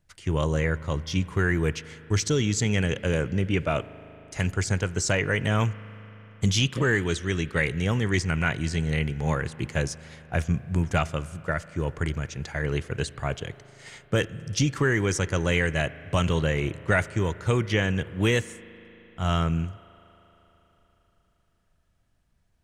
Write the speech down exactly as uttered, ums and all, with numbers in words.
Q L layer called jQuery, which we're still using in a, a, maybe about ten percent of the site right now. And jQuery was really great. And the only reason I'm not using it anymore is because I've moved off of GraphQL pretty much entirely for this project. But jQuery was like a layer that bundled a GraphQL code gen with um,